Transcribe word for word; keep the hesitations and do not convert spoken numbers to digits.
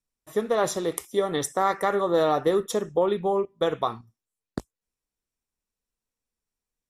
La organización de la selección está a cargo de la Deutscher Volleyball-Verband.